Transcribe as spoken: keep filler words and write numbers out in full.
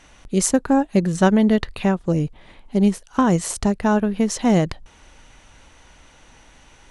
Isaka examined it carefully, and his eyes stuck out of his head.